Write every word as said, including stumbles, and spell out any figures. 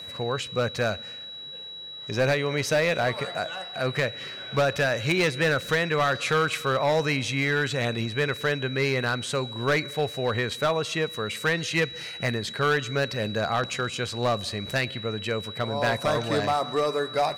of course, but uh, is that how you want me to say it? I, I, okay. But uh, he has been a friend to our church for all these years, and he's been a friend to me, and I'm so grateful for his fellowship, for his friendship, and his encouragement, and uh, our church just loves him. Thank you, Brother Joe, for coming oh, back our way. Thank you, my brother. God